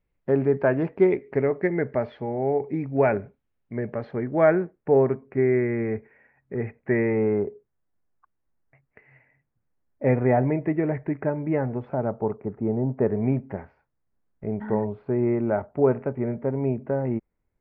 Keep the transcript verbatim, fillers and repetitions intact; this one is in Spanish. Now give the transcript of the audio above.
El detalle es que creo que me pasó igual, me pasó igual porque este, eh, realmente yo la estoy cambiando, Sara, porque tienen termitas. Entonces las puertas tienen termitas